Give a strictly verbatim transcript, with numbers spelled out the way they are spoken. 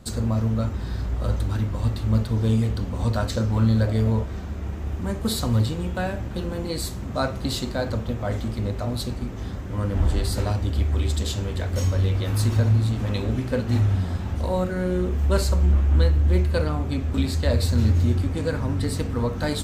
कर मारूंगा, तुम्हारी बहुत हिम्मत हो गई है, तुम बहुत आजकल बोलने लगे हो। मैं कुछ समझ ही नहीं पाया। फिर मैंने इस बात की शिकायत अपने पार्टी के नेताओं से की। उन्होंने मुझे सलाह दी कि पुलिस स्टेशन में जाकर पहले एक एन सी कर दीजिए। मैंने वो भी कर दी और बस अब मैं वेट कर रहा हूँ कि पुलिस क्या एक्शन लेती है, क्योंकि अगर हम जैसे प्रवक्ता